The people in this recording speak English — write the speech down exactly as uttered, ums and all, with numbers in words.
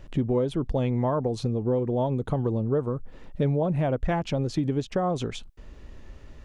Two boys were playing marbles in the road along the Cumberland River, and one had a patch on the seat of his trousers.